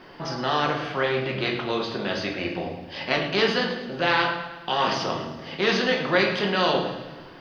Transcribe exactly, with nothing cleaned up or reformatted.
is not afraid to get close to messy people. And isn't that awesome? Isn't it great to know